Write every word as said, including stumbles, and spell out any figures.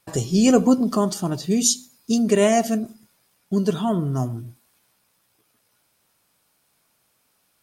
Hy hat de hiele bûtenkant fan it hús yngraven ûnder hannen nommen.